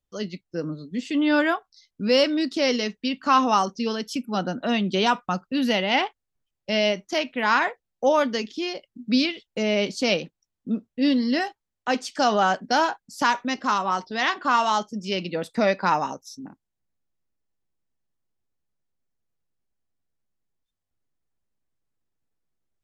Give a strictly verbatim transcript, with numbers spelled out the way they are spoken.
acıktığımızı düşünüyorum ve mükellef bir kahvaltı yola çıkmadan önce yapmak üzere e, tekrar oradaki bir e, şey ünlü açık havada serpme kahvaltı veren kahvaltıcıya gidiyoruz, köy kahvaltısına.